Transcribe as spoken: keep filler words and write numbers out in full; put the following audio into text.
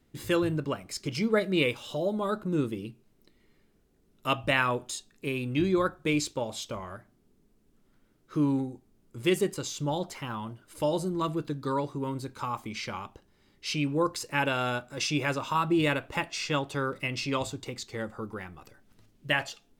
fill in the blanks. Could you write me a Hallmark movie about a New York baseball star who visits a small town, falls in love with a girl who owns a coffee shop. She works at a, she has a hobby at a pet shelter, and she also takes care of her grandmother. That's